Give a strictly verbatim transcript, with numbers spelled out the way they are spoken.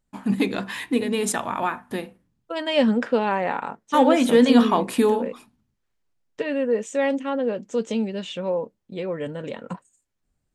那个那个那个小娃娃，对对，那也很可爱呀，就啊，我是那也觉得那个好 小金鱼。Q。对对对对，虽然它那个做金鱼的时候也有人的脸了。